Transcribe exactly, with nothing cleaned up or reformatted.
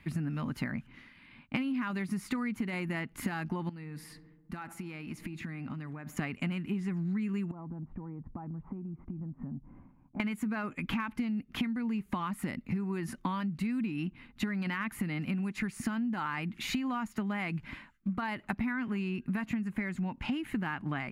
in the military. Anyhow, there's a story today that uh, global news dot c a is featuring on their website, and it is a really well done story. It's by Mercedes Stevenson, and it's about Captain Kimberly Fawcett, who was on duty during an accident in which her son died. She lost a leg, but apparently Veterans Affairs won't pay for that leg.